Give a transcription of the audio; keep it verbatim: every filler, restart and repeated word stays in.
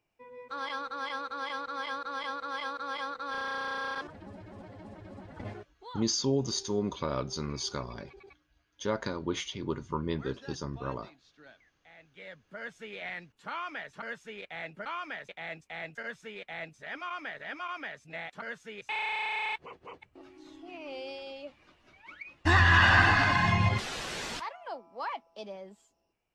When he saw the storm clouds in the sky, Jacka wished he would have remembered his umbrella. And give Percy and Thomas, Percy and Thomas, and and Percy and Emomus, Emomus, net Percy. Okay. I don't know what it is.